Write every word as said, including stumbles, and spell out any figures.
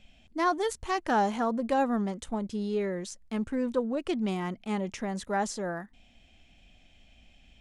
Now this Pekah held the government twenty years, and proved a wicked man and a transgressor.